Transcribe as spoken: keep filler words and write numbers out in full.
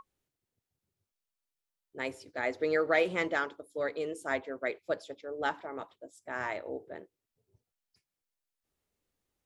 Nice, you guys. Bring your right hand down to the floor inside your right foot. Stretch your left arm up to the sky, open.